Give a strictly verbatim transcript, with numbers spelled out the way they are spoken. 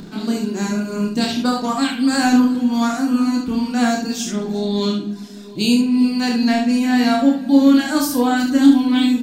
أن تحبط أعمالكم وأنتم لا تشعرون إن الذين يغضون أصواتهم عند